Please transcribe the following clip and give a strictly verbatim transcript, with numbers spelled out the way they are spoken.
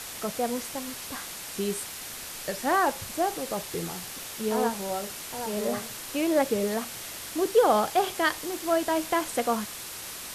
kokemusta, mutta... Siis sä, sä tulet oppimaan. Joo. Älä huoli. Älä kyllä. Huoli. Kyllä, kyllä. Mut joo, ehkä nyt voitais tässä kohtaa